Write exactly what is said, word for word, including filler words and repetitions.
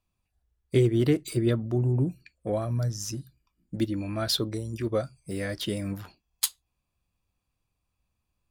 Ebire ebya bbululu ow'amazzi biri mu maaso g'enjuba eya kyenvu.